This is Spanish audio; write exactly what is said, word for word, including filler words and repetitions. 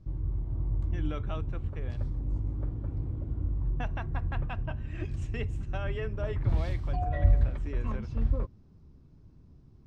El Lockout of Heaven. Sí, estaba viendo ahí como, eh, ¿cuál será la que está? Sí, es cierto.